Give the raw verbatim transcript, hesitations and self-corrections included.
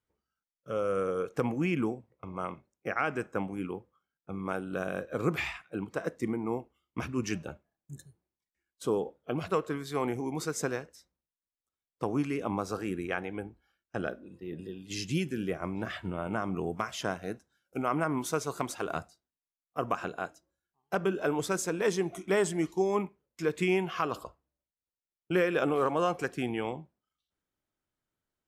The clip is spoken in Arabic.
تمويله أما إعادة تمويله أما الربح المتأتي منه محدود جدا. سو so, المحتوى التلفزيوني هو مسلسلات طويلة أما صغيرة. يعني من هلا الجديد اللي عم نحن نعمله مع شاهد إنه عم نعمل مسلسل خمس حلقات أربع حلقات. قبل المسلسل لازم لازم يكون ثلاثين حلقة. ليه؟ لأنه رمضان ثلاثين يوم